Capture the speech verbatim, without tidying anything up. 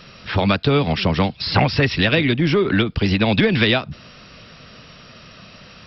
Formateur en changeant sans cesse les règles du jeu, le président du N V A